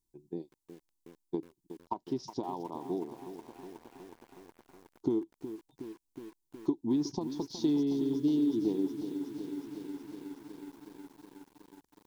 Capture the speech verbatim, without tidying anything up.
있는데 그 다키스트 아워라고 그, 그, 그, 그 윈스턴 처칠이 이제